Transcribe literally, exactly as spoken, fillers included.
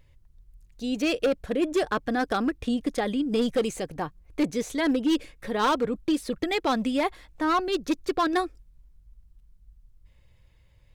की जे एह् फ्रिज अपना कम्म ठीक चाल्ली नेईं करी सकदा ते जिसलै मिगी खराब रुट्टी सु'ट्टने पौंदी ऐ तां में जिच्च पौन्नां।